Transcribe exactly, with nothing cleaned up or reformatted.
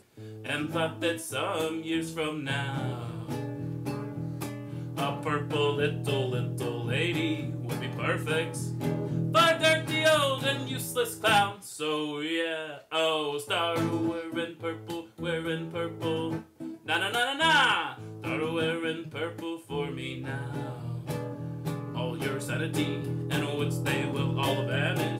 and thought that some years from now a purple little, little lady would be perfect for dirty old and useless clowns. So yeah, oh, star wearing purple, wearing purple, na na na na na, star wearing purple for me now. All your sanity and wits, they will all vanish